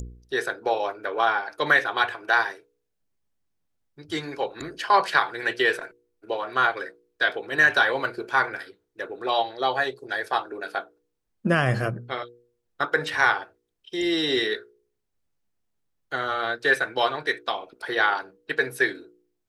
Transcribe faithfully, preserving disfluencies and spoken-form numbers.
เจสันบอร์นแต่ว่าก็ไม่สามารถทำได้จริงๆผมชอบฉากหนึ่งในเจสันบอร์นมากเลยแต่ผมไม่แน่ใจว่ามันคือภาคไหนเดี๋ยวผมลองเล่าให้คุณไนท์ฟังดูนะครับได้ครับเออมันเป็นฉากที่เอ่อเจสันบอร์นต้องติดต่อกับพยานที่เป็นสื่อ